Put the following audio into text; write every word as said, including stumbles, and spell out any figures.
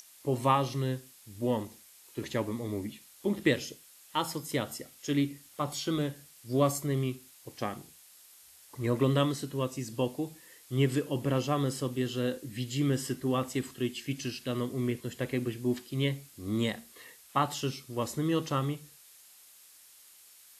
poważny błąd, który chciałbym omówić. Punkt pierwszy. Asocjacja, czyli patrzymy własnymi oczami. Nie oglądamy sytuacji z boku, nie wyobrażamy sobie, że widzimy sytuację, w której ćwiczysz daną umiejętność tak, jakbyś był w kinie. Nie. Patrzysz własnymi oczami,